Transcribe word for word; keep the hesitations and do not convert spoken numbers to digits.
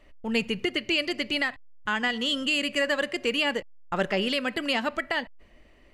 உன்னை திட்டு திட்டு என்று திட்டினார். ஆனால் நீ இங்கே இருக்கிறது அவருக்கு தெரியாது. அவர் கையிலே மட்டும் நீ அகப்பட்டால்